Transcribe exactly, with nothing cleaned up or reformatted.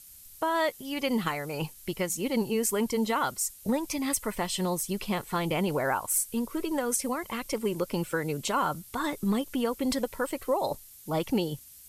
But you didn't hire me because you didn't use LinkedIn Jobs. LinkedIn has professionals you can't find anywhere else, including those who aren't actively looking for a new job, but might be open to the perfect role, like me.